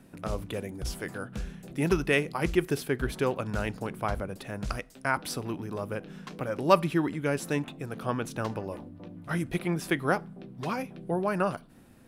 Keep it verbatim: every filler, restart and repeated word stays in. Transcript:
of getting this figure. At the end of the day, I'd give this figure still a nine point five out of ten. I absolutely love it, but I'd love to hear what you guys think in the comments down below. Are you picking this figure up? Why or why not?